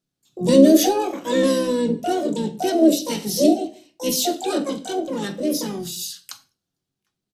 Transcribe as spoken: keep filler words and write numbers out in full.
De nos jours, le port de thermostat est surtout important pour la plaisance.